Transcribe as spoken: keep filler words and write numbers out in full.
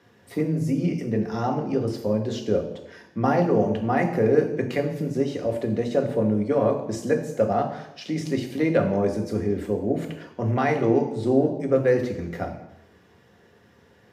Finn sie in den Armen ihres Freundes stirbt. Milo und Michael bekämpfen sich auf den Dächern von New York, bis letzterer schließlich Fledermäuse zu Hilfe ruft und Milo so überwältigen kann.